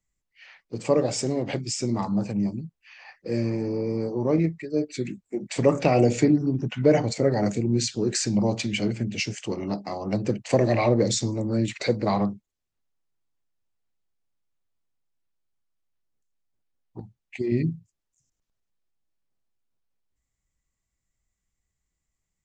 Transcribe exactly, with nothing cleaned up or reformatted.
بتفرج على السينما، بحب السينما عامة يعني. آه قريب كده اتفر- اتفرجت على فيلم، كنت امبارح بتفرج على فيلم اسمه اكس مراتي، مش عارف انت شفته ولا لا، ولا انت بتتفرج على العربي اصلا ولا مش بتحب العربي؟ اوكي.